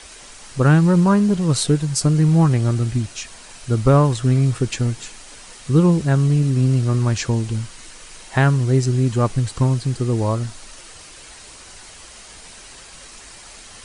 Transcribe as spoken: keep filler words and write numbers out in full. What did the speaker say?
But I am reminded of a certain Sunday morning on the beach, the bells ringing for church, little Emily leaning on my shoulder, Ham lazily dropping stones into the water.